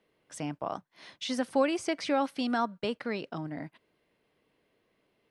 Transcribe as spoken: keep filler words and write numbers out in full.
example. She's a forty-six-year-old female bakery owner